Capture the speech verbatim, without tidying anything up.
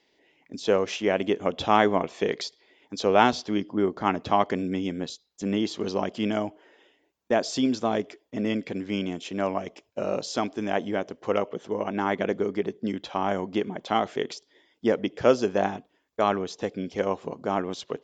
And so she had to get her tie rod fixed. And so last week we were kind of talking, me and Miss Denise was like, you know, that seems like an inconvenience, you know, like uh, something that you have to put up with. Well, now I got to go get a new tire or get my tire fixed. Yet because of that, God was taking care of her. God was